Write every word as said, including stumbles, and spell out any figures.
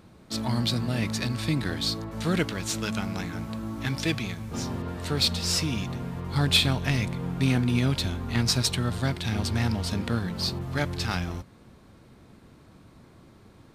arms and legs and fingers. Vertebrates live on land. Amphibians. First seed. Hardshell egg. The amniota, ancestor of reptiles, mammals, and birds. Reptile.